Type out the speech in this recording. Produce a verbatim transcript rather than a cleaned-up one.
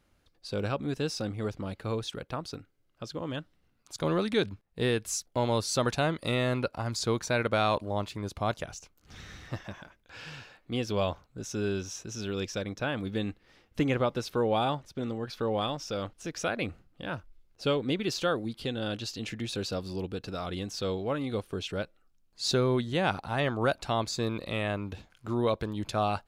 So to help me with this, I'm here with my co-host, Rhett Thompson. How's it going, man? It's going really good. It's almost summertime, and I'm so excited about launching this podcast. Me as well. This is this is a really exciting time. We've been thinking about this for a while. It's been in the works for a while, so it's exciting. Yeah. So maybe to start, we can uh, just introduce ourselves a little bit to the audience. So why don't you go first, Rhett? So yeah, I am Rhett Thompson and grew up in Utah.